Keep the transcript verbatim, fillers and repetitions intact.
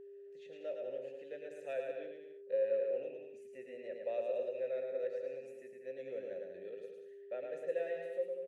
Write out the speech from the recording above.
dışında onun fikirlerine saygı duyup e, onun istediğini, bazı alıngan arkadaşlarının istediklerini yönlendiriyoruz. Ben mesela en son